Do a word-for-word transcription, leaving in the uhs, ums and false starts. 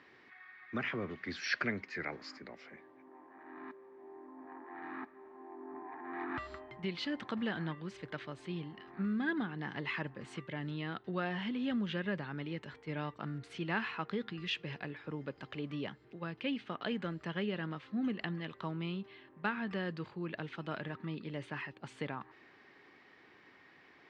مرحبا بلقيس، وشكرا كثير على الاستضافة. دلشاد، قبل أن نغوص في التفاصيل، ما معنى الحرب السبرانية؟ وهل هي مجرد عملية اختراق أم سلاح حقيقي يشبه الحروب التقليدية؟ وكيف أيضا تغير مفهوم الأمن القومي بعد دخول الفضاء الرقمي إلى ساحة الصراع؟